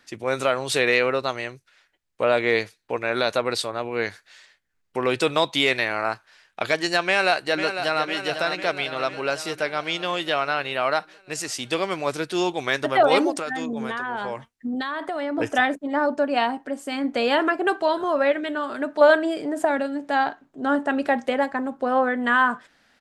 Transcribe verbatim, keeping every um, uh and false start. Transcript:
si puede entrar un cerebro también para que ponerle a esta persona, porque por lo visto no tiene, ¿verdad? Acá ya llamé a la, ya, la- ya, la- ya están en camino, la ambulancia está en camino y ya van a venir. Ahora necesito que me muestres tu documento. No ¿Me te voy a puedes mostrar mostrar tu documento, por nada, favor? nada te voy a Ahí está. mostrar sin las autoridades presentes. Y además que no puedo moverme, no, no puedo ni, ni saber dónde está, dónde está mi cartera, acá no puedo ver nada.